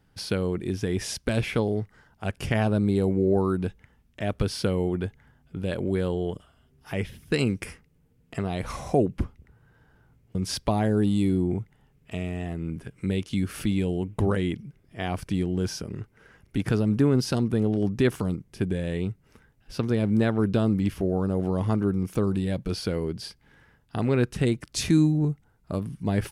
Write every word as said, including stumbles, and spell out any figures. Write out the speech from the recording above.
episode is a special Academy Award episode that will, I think, and I hope, inspire you and make you feel great after you listen. Because I'm doing something a little different today, something I've never done before in over one hundred thirty episodes. I'm going to take two of my